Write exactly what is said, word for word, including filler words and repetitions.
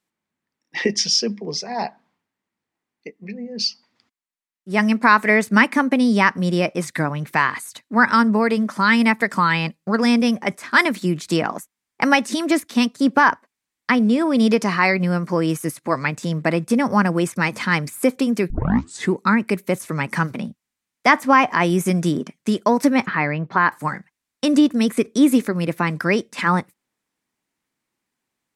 It's as simple as that. It really is. Young and Profiters, my company, Yap Media, is growing fast. We're onboarding client after client. We're landing a ton of huge deals. And my team just can't keep up. I knew we needed to hire new employees to support my team, but I didn't want to waste my time sifting through who aren't good fits for my company. That's why I use Indeed, the ultimate hiring platform. Indeed makes it easy for me to find great talent